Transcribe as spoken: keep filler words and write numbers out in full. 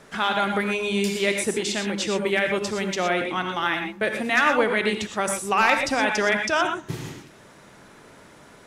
hard on bringing you the exhibition, which you'll be able to enjoy online. But for now, we're ready to cross live to our director.